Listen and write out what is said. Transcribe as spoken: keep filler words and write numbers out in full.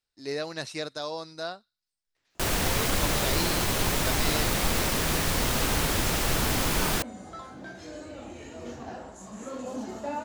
le da una cierta onda. Podemos ir ahí también.